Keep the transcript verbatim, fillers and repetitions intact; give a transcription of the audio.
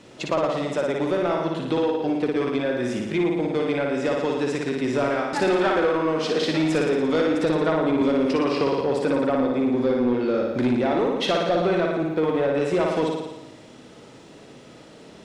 La ședința de guvern a avut două puncte pe ordinea de zi. Primul punct pe ordinea de zi a fost desecretizarea stenogramelor unor ședințe de guvern, stenogramă din guvernul Cioloș și o, o stenogramă din guvernul Grindeanu. Și al doilea punct pe ordinea de zi a fost